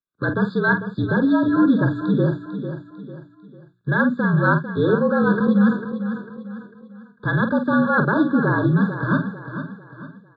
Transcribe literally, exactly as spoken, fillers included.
私はイタリア料理が好きです。ランさんは英語がわかります。田中さんはバイクがありますか？